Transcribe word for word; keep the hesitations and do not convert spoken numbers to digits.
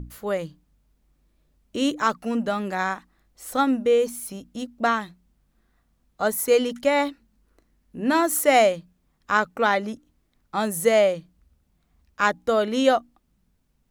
fuei i akundanga sambesi ikpa oselike nase aklali onze atoliyo